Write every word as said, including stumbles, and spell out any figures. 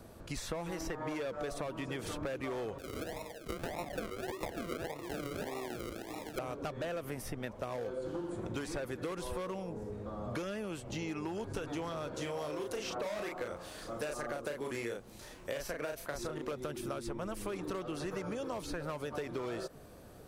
que só recebia pessoal de nível superior. A tabela vencimental dos servidores foram ganhos de luta, de uma, de uma luta histórica dessa categoria. Essa gratificação de plantão de final de semana foi introduzida em mil novecentos e noventa e dois.